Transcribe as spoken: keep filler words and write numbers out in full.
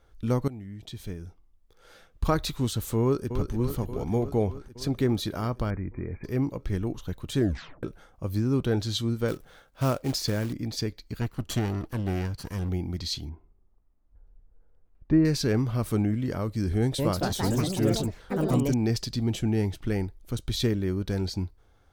lokker nye til faget. Praktikus har fået et par bud fra Roar Mågaard, som gennem sit arbejde i D A C M og P L O's rekrutteringsudvalg og videreuddannelsesudvalg har en særlig indsigt i rekrutteringen af læger til almen medicin. D A C M har for nylig afgivet høringssvar til Sundhedsstyrelsen om den næste dimensioneringsplan for speciallægeuddannelsen,